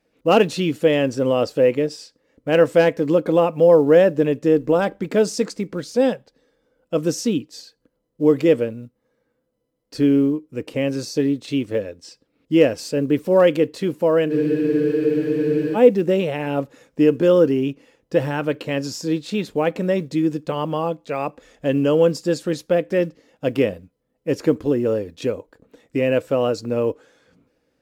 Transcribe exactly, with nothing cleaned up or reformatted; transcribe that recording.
A lot of Chief fans in Las Vegas. Matter of fact, it looked a lot more red than it did black because sixty percent of the seats were given to the Kansas City Chiefheads. Yes, and before I get too far into it, why do they have the ability to have a Kansas City Chiefs? Why can they do the tomahawk chop and no one's disrespected? Again, it's completely a joke. The N F L has no